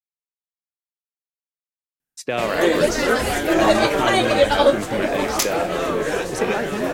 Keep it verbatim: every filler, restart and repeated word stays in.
Star actress. Um, A star.